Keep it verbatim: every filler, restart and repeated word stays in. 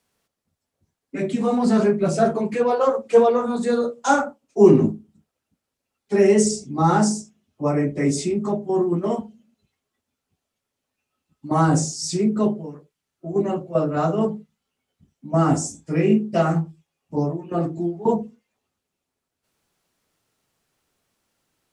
Y aquí vamos a reemplazar con qué valor. ¿Qué valor nos dio A? uno. tres más cuarenta y cinco por uno más cinco por uno al cuadrado más treinta por uno al cubo